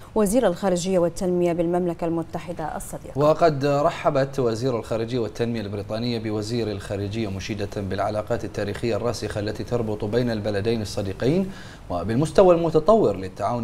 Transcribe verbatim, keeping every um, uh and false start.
وزير الخارجية والتنمية بالمملكة المتحدة الصديقة. وقد رحبت وزير الخارجية والتنمية البريطانية بوزير الخارجية مشيدة بالعلاقات التاريخية الراسخة التي تربط بين البلدين الصديقين وبالمستوى المتطور للتعاون